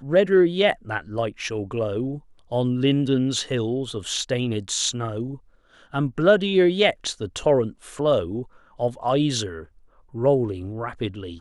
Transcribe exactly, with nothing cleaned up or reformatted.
redder yet that light shall glow on Linden's hills of stained snow, and bloodier yet the torrent flow of Iser rolling rapidly.